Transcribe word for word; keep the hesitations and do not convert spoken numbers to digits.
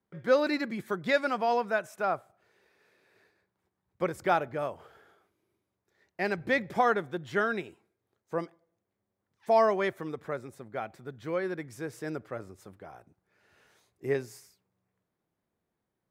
ability to be forgiven of all of that stuff. But it's got to go. And a big part of the journey from far away from the presence of God to the joy that exists in the presence of God is